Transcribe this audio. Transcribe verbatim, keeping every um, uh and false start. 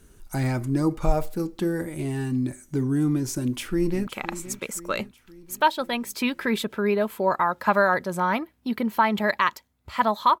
I have no pop filter, and the room is untreated. Casts, basically. Special thanks to Carisha Perito for our cover art design. You can find her at Petal Hop